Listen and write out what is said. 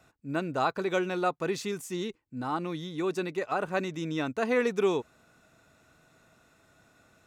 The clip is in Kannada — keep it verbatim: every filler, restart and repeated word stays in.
ನನ್ ದಾಖಲೆಗಳ್ನೆಲ್ಲ ಪರಿಶೀಲ್ಸಿ ನಾನು ಈ ಯೋಜನೆಗೆ ಅರ್ಹನಿದೀನಿ ಅಂತ ಹೇಳಿದ್ರು.